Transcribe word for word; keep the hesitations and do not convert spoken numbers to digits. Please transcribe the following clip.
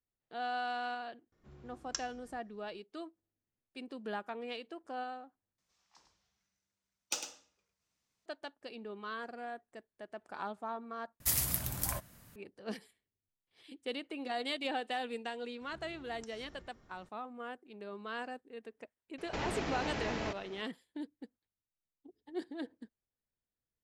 uh, Novotel Nusa Dua itu pintu belakangnya itu ke tetap ke Indomaret, ke, tetap ke Alfamart gitu. Jadi tinggalnya di hotel bintang lima tapi belanjanya tetap Alfamart, Indomaret, itu itu asik banget ya pokoknya.